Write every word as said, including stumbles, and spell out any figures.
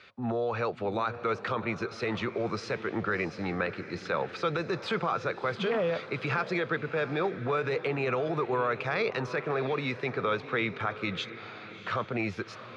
more helpful, like those companies that send you all the separate ingredients and you make it yourself? So the, the two parts of that question. Yeah, yeah. If you have to get a pre-prepared meal, were there any at all that were okay? And secondly, what do you think of those pre-packaged companies that